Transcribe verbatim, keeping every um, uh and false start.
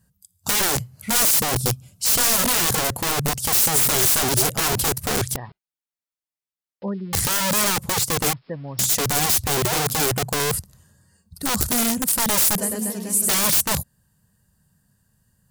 آره راست میگی، شهری نداره کل بود که سیزده سالگی آنکت پر کرد. اولی خنده و پشت دست مشت شدهش پیدا کرد و گفت دختره رو فرستادن از لیست هشت